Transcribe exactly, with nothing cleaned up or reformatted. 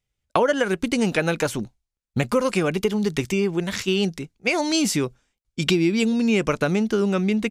Ahora la repiten en Canal Cazú. Me acuerdo que Barreta era un detective buena gente, medio misio, y que vivía en un mini departamento de un ambiente